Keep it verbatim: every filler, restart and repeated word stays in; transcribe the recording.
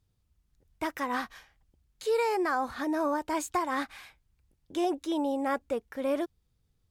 だからきれいなお花を渡したら元気になってくれる